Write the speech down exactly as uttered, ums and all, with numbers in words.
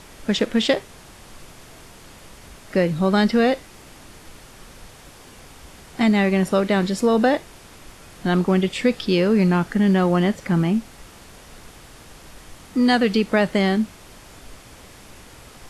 Push it, push it. Good. Hold on to it. And now you're going to slow it down just a little bit. And I'm going to trick you. You're not going to know when it's coming. Another deep breath in.